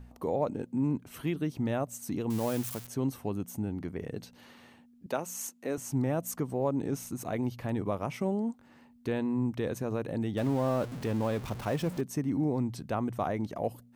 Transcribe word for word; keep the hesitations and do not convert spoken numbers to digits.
Abgeordneten Friedrich Merz zu ihrem neuen Fraktionsvorsitzenden gewählt. Dass es Merz geworden ist, ist eigentlich keine Überraschung, denn der ist ja seit Ende Januar der neue Parteichef der C D U und damit war eigentlich auch